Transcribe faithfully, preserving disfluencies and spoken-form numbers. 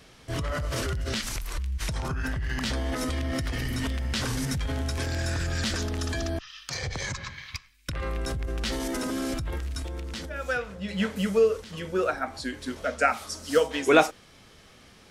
Well, you, you, you will you will have to, to adapt your business. Well,